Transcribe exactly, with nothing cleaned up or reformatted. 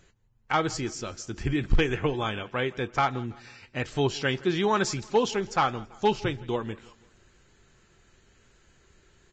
obviously it sucks that they didn't play their whole lineup, right? That Tottenham at full strength, because you want to see full strength Tottenham, full strength Dortmund,